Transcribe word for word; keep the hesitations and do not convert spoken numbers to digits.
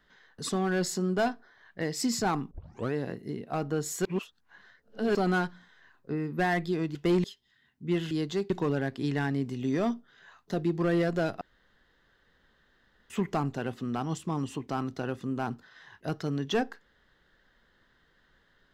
Sonrasında e, Sisam e, adası sana e, vergi ödeyecek bir yiyecek olarak ilan ediliyor. Tabi buraya da Sultan tarafından, Osmanlı Sultanı tarafından atanacak.